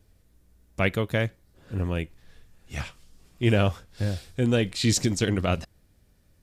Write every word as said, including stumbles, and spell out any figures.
bike okay? And I'm like, yeah, you know, yeah. And like, she's concerned about that.